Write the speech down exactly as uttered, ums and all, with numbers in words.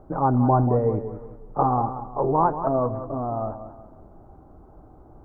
on Monday. Uh, a lot of uh,